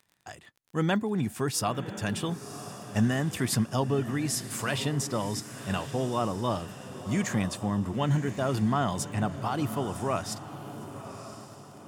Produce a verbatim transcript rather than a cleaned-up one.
Remember when you first saw the potential? And then through some elbow grease, fresh installs, and a whole lot of love, you transformed one hundred thousand miles and a body full of rust